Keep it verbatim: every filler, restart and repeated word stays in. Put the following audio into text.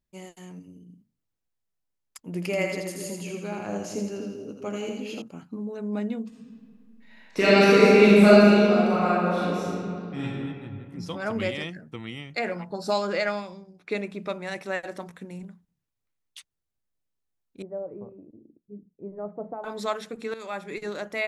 um, de gadgets, assim, de jogar, assim, de, de aparelhos, opá, não me lembro mais nenhum. Tirando as coisinhas infantis lá, palavras e assim. Uhum, uhum. Isso não Então, era um também gadget, é, era também é. era uma consola, era um pequeno equipamento, aquilo era tão pequenino. E, e- e nós passávamos horas com aquilo, eu, às ve- eu até